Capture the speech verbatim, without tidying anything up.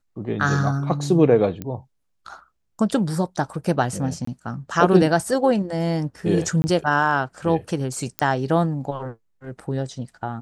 그게 이제 막 아, 학습을 해가지고 그건 좀 무섭다. 그렇게 예. 말씀하시니까. 바로 하여튼 내가 쓰고 있는 그 예, 존재가 예. 그렇게 될 수 있다. 이런 걸 보여주니까.